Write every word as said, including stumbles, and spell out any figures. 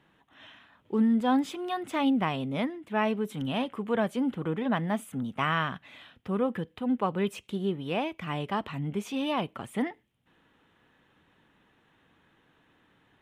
운전 십 년 차인 나에는 드라이브 중에 구부러진 도로를 만났습니다. 도로교통법을 지키기 위해 다혜가 반드시 해야 할 것은?